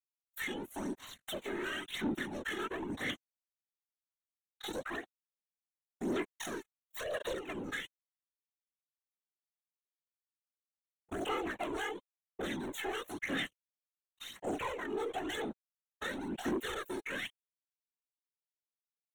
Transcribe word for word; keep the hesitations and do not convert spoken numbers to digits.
단지 그들과 감정이 바라봅니다. 그리고 이렇게 생각되는 겁니다. 이걸 먹으면 나는 좋아질 거야. 이걸 먹는 동안 나는 괜찮아질 거야.